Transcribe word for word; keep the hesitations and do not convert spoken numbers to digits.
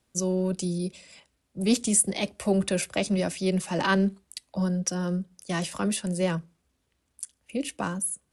So die wichtigsten Eckpunkte sprechen wir auf jeden Fall an. Und ähm, ja, ich freue mich schon sehr. Viel Spaß!